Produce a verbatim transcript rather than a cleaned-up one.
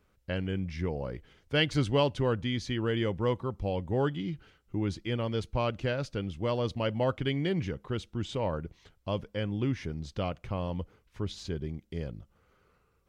and enjoy. Thanks as well to our D C radio broker, Paul Gorgie, who is in on this podcast, and as well as my marketing ninja, Chris Broussard of Enlutions dot com, for sitting in.